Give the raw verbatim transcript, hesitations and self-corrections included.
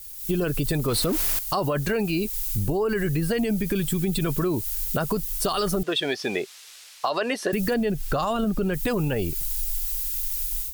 Modular kitchen కోసం ఆ వడ్రంగి బోలెడు డిజైన్ ఎంపికలు చూపించినప్పుడు నాకు చాలా సంతోషం వేసింది. అవన్నీ సరిగ్గా నేను కావాలనుకున్నట్టే ఉన్నాయి.